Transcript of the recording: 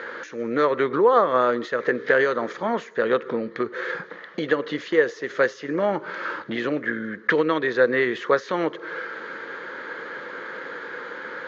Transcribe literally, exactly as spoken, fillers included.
Son heure de gloire à une certaine période en France, période que l'on peut identifier assez facilement, disons du tournant des années soixante,